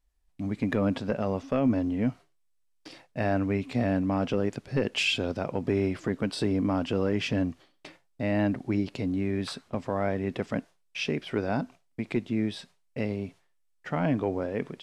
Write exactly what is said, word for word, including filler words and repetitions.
And we can go into the L F O menu and we can modulate the pitch. So that will be frequency modulation. And we can use a variety of different shapes for that. We could use a triangle wave, which